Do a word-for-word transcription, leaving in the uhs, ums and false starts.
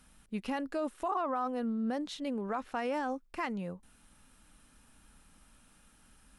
You can't go far wrong in mentioning Raphael, can you?